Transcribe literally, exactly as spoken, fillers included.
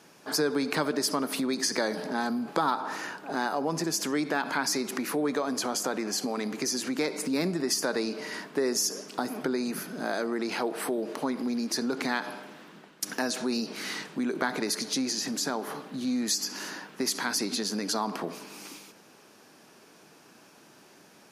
So we covered this one a few weeks ago, um, but uh, I wanted us to read that passage before we got into our study this morning, because as we get to the end of this study, there's, I believe, uh, a really helpful point we need to look at as we, we look back at this, because Jesus himself used this passage as an example.